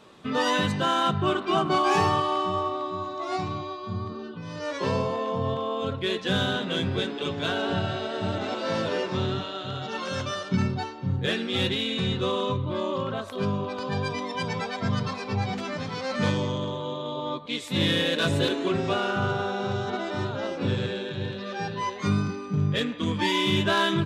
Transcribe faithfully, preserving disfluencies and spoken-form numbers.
No está por tu amor, porque ya no encuentro calma en mi herido corazón. No quisiera ser culpable en tu vida